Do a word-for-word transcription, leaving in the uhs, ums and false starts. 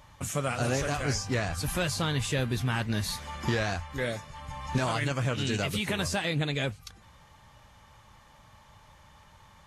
For that, I think okay. that was yeah. It's the first sign of showbiz madness. Yeah, yeah. No, I I've mean, never heard her do that. If before. You kind of sat here and kind of go.